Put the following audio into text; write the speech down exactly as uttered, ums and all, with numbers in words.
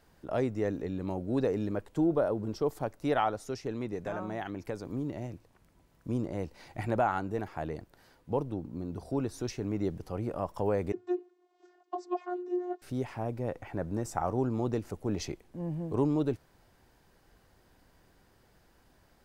الايديا اللي موجوده اللي مكتوبه او بنشوفها كتير على السوشيال ميديا ده أوه. لما يعمل كذا، مين قال؟ مين قال؟ احنا بقى عندنا حاليا برضو من دخول السوشيال ميديا بطريقه قويه جدا اصبح عندنا في حاجه احنا بنسعى رول موديل في كل شيء. رول موديل